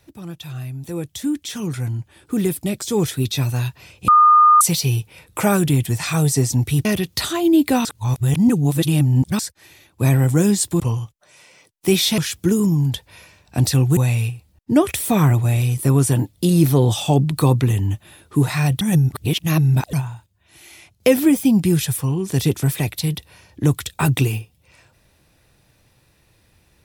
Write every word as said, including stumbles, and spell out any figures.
Upon a time, there were two children who lived next door to each other in a city crowded with houses and people. They had a tiny garden where a rose bush. This bush bloomed until way. Not far away, there was an evil hobgoblin who had everything beautiful that it reflected looked ugly.